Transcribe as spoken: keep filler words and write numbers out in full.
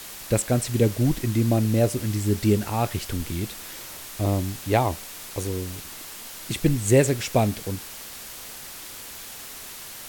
das Ganze wieder gut, indem man mehr so in diese D N A-Richtung geht. Ähm, ja, also ich bin sehr, sehr gespannt und